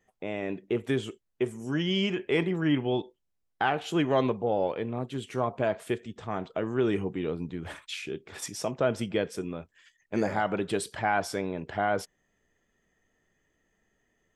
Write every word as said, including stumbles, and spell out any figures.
And if there's if Reed, Andy Reid will actually run the ball and not just drop back fifty times, I really hope he doesn't do that shit, because he sometimes he gets in the in the habit of just passing and passing.